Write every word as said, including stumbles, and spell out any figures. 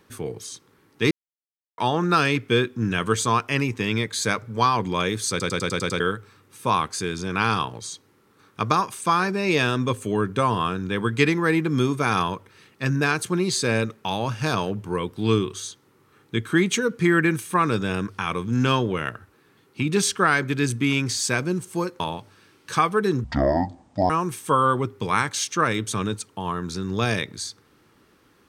rifles. They all night but never saw anything except wildlife such as foxes and owls. About five a.m. before dawn, they were getting ready to move out, and that's when he said all hell broke loose. The creature appeared in front of them out of nowhere. He described it as being seven foot tall, covered in dark brown fur with black stripes on its arms and legs.